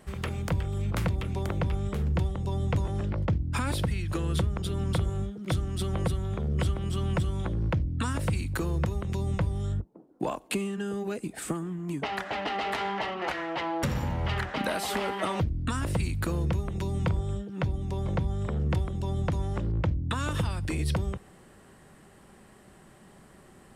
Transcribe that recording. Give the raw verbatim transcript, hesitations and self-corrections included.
High speed goes zoom, zoom, zoom, zoom, zoom, zoom, zoom, zoom, zoom. My feet go boom, boom, boom. Walking away from you. That's what I'm. My feet go boom, boom, boom, boom, boom, boom, boom, boom, boom. My heart beats boom.